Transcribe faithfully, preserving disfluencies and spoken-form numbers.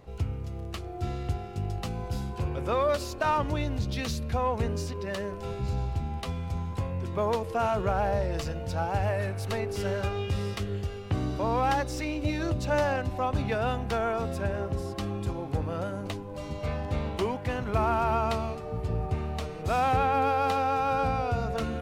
Though a storm wind's just coincidence, that both our rising tides made sense. For I'd seen you turn from a young girl tense to a woman who can love, love and